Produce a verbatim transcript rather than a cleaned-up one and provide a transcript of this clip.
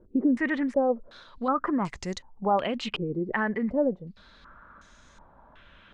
He considered himself well-connected, well-educated, and intelligent.